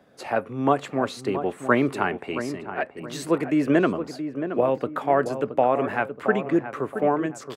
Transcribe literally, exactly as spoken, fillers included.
have much more stable frame time pacing. I, just look at these minimums. While the cards at the bottom have pretty good performance,